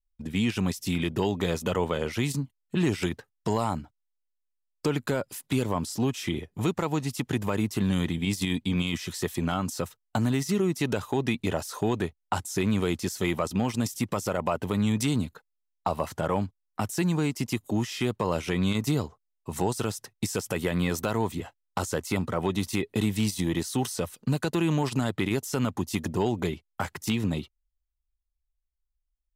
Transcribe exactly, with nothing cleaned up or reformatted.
движимости или долгая здоровая жизнь, лежит план. Только в первом случае вы проводите предварительную ревизию имеющихся финансов, анализируете доходы и расходы, оцениваете свои возможности по зарабатыванию денег, а во втором оцениваете текущее положение дел, возраст и состояние здоровья, а затем проводите ревизию ресурсов, на которые можно опереться на пути к долгой, активной,